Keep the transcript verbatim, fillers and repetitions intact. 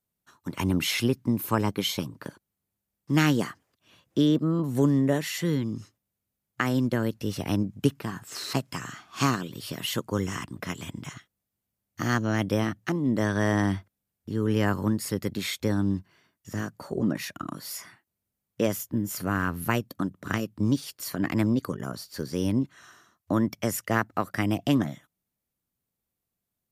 und einem Schlitten voller Geschenke. Na ja, eben wunderschön. Eindeutig ein dicker, fetter, herrlicher Schokoladenkalender. Aber der andere, Julia runzelte die Stirn, sah komisch aus. Erstens war weit und breit nichts von einem Nikolaus zu sehen, und es gab auch keine Engel.